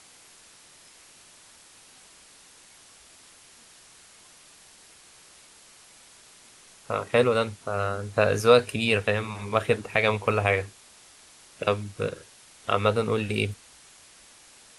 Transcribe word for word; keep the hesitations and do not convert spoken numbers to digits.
آه، حلو ده. انت انت ذوقك كبير، فاهم، واخد حاجة من كل حاجة. طب عامة قول لي ايه.